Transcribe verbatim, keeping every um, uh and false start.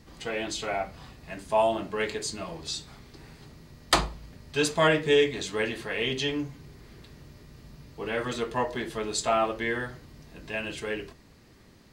tray-in strap and fall and break its nose. This party pig is ready for aging, whatever is appropriate for the style of beer, and then it's ready to